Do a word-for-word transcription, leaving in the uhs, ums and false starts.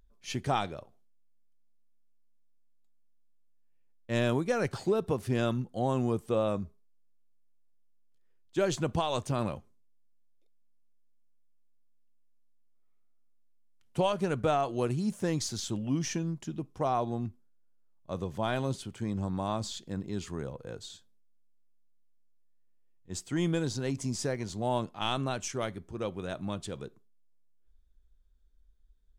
Chicago. And we got a clip of him on with um, Judge Napolitano talking about what he thinks the solution to the problem of the violence between Hamas and Israel is. It's three minutes and eighteen seconds long. I'm not sure I could put up with that much of it.